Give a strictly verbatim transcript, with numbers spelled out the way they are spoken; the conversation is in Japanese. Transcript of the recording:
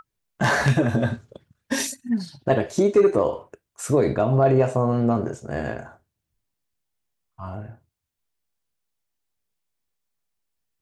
なんか聞いてると、すごい頑張り屋さんなんですね。はい。